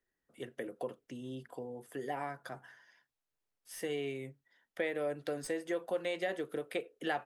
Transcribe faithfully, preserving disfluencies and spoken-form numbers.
y el pelo cortico, flaca. Sí, pero entonces yo con ella, yo creo que la